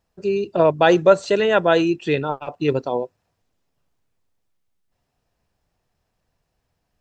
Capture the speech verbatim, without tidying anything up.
कि by bus चलें या बाई ट्रेन, आप ये बताओ।